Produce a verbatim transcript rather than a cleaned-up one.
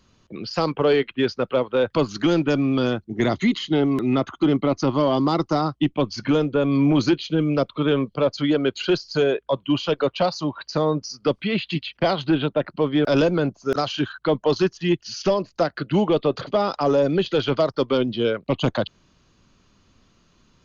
Sam projekt jest naprawdę pod względem graficznym, nad którym pracowała Marta, i pod względem muzycznym, nad którym pracujemy wszyscy od dłuższego czasu, chcąc dopieścić każdy, że tak powiem, element naszych kompozycji. Stąd tak długo to trwa, ale myślę, że warto będzie poczekać.